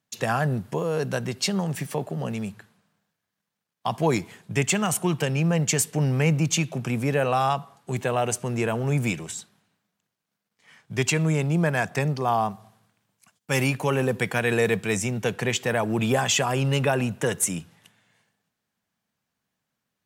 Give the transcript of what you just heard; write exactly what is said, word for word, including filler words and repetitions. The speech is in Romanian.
ani, bă, dar de ce nu am fi făcut, mă, nimic? Apoi, de ce n-ascultă nimeni ce spun medicii cu privire la, uite, la răspândirea unui virus? De ce nu e nimeni atent la pericolele pe care le reprezintă creșterea uriașă a inegalității